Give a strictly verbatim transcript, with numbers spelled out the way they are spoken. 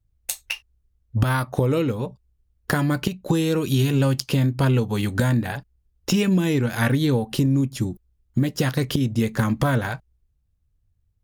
Bar Kololo kama kikwero iye loc ken pa lobo Uganda tye mairo aryo ki nucu me cake ki idye Kampala